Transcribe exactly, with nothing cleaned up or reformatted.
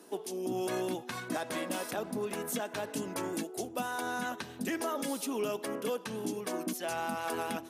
kapena takulitsa katundu kuba timamuchula kutotulutsa